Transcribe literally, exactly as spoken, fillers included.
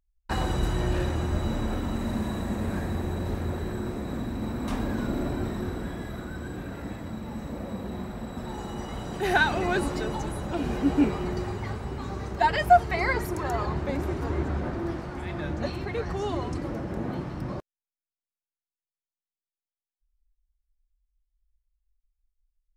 That was just that is a Ferris wheel, basically. It's pretty cool.